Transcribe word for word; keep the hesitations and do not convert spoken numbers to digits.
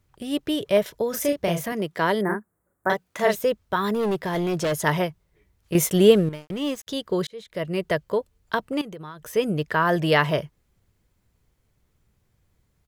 E P F O से पैसा निकालना पत्थर से पानी निकालने जैसा है, इसलिए मैंने इसकी कोशिश करने तक को अपने दिमाग से निकाल दिया है।